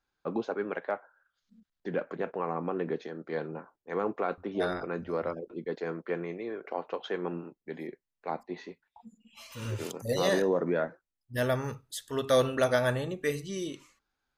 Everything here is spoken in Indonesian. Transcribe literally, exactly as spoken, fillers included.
bagus tapi mereka tidak punya pengalaman Liga Champion. Nah, memang pelatih yang nah. pernah juara Liga Champion ini cocok sih menjadi pelatih sih. Hmm. Gitu. Luar biasa. Dalam sepuluh tahun belakangan ini P S G